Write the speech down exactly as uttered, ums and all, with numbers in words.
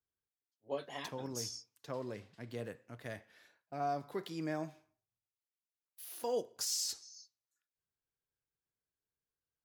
what happens. Totally. Totally. I get it. Okay. Uh, quick email. Folks.